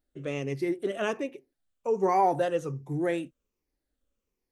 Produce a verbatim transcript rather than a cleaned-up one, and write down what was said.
advantage. And I think overall that is a great